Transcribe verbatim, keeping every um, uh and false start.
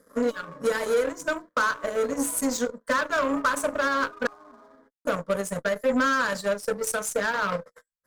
E aí eles não eles se, cada um passa para então, por exemplo, a enfermagem, o serviço social,